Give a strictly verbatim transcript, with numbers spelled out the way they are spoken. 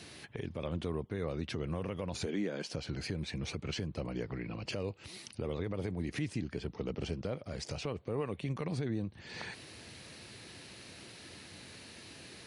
El Parlamento Europeo ha dicho que no reconocería estas elecciones si no se presenta María Corina Machado. La verdad que parece muy difícil que se pueda presentar a estas horas. Pero bueno, quien conoce bien